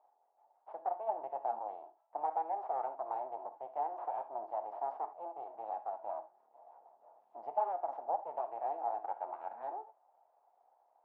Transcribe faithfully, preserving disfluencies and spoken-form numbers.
Seperti yang diketahui, kematangan seorang pemain dibuktikan saat mencari sosok inti di level klub. Jika hal tersebut tidak diraih oleh Pratama Arhan,